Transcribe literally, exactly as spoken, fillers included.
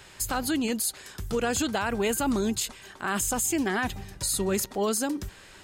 Estados Unidos por ajudar o ex-amante a assassinar sua esposa.